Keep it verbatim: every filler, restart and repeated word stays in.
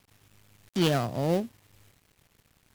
九